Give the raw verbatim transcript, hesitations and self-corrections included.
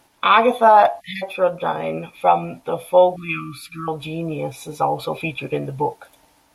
Agatha Heterodyne from the Foglios Girl Genius is also featured in the book.